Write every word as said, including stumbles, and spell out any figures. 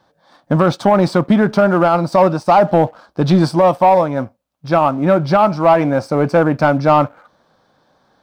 In verse twenty, so Peter turned around and saw the disciple that Jesus loved following him, John. You know, John's writing this, so it's every time John